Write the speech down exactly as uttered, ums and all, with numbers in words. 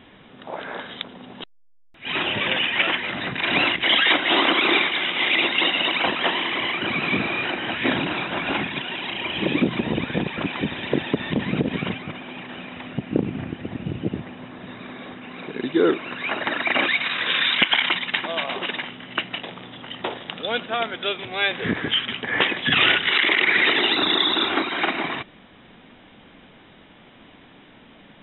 There you go. Uh, one time it doesn't land it.